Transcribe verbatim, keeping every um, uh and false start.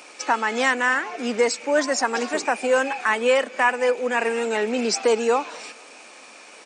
Esta mañana y después de esa manifestación, ayer tarde una reunión en el Ministerio